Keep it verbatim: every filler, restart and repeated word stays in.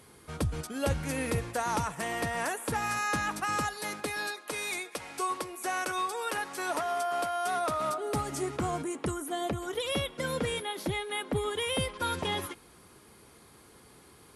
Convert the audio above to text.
लगता है ऐसा हाल दिल की तुम जरूरत हो, मुझको भी तू जरूरी, तू भी नशे में पूरी तो कैसे